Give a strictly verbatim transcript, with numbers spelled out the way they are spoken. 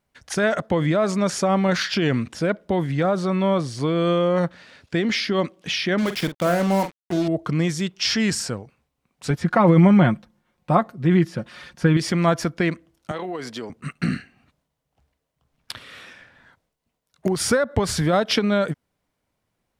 Це пов'язано саме з чим? Це пов'язано з тим, що ще ми читаємо у книзі чисел. Це цікавий момент. Так, дивіться, це вісімнадцятий розділ. Усе посвячене